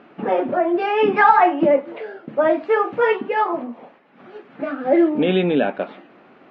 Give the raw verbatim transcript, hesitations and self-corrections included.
నీలి నీలి ఆకాశం.